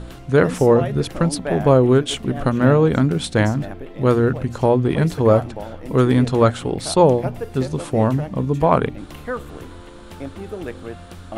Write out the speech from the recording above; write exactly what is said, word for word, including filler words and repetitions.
Therefore, this principle by which we primarily understand, whether it be called the intellect or the intellectual soul, is the form of the body.